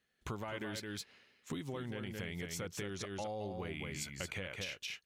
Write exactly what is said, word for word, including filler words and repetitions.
providers. If we've learned anything, it's that there's always a catch.